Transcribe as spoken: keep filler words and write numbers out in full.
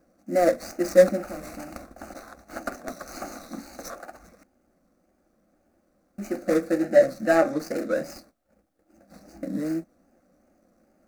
Next, the second question. We should pray for the best. God will save us. And then